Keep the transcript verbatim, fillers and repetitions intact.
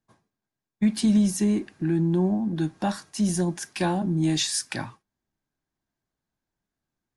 Utiliser le nom de Partyzantka Miejska.